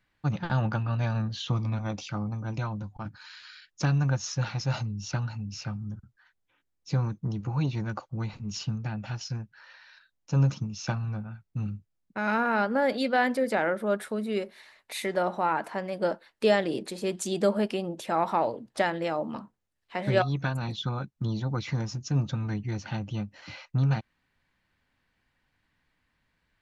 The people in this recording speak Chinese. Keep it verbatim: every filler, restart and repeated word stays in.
哦，你按我刚刚那样说的那个调那个料的话，蘸那个吃还是很香很香的，就你不会觉得口味很清淡，它是真的挺香的。嗯。啊，那一般就假如说出去吃的话，他那个店里这些鸡都会给你调好蘸料吗？还是对，要？一般来说，你如果去的是正宗的粤菜店，你买